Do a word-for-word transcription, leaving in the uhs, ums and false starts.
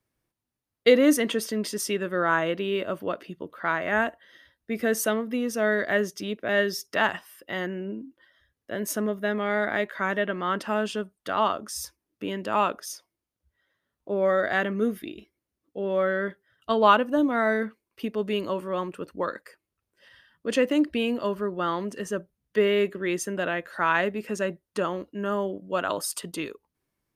It is interesting to see the variety of what people cry at because some of these are as deep as death, and then some of them are I cried at a montage of dogs being dogs, or at a movie, or a lot of them are people being overwhelmed with work, which I think being overwhelmed is a big reason that I cry because I don't know what else to do.